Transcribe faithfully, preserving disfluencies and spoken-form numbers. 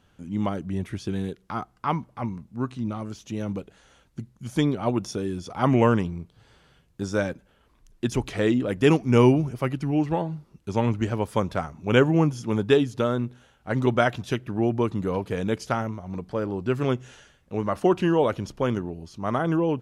you might be interested in it. I, I'm I'm rookie novice G M, but the, the thing I would say is I'm learning is that it's okay. Like, they don't know if I get the rules wrong as long as we have a fun time. When everyone's when the day's done, I can go back and check the rule book and go, okay, next time I'm going to play a little differently. And with my fourteen-year-old, I can explain the rules. My nine-year-old,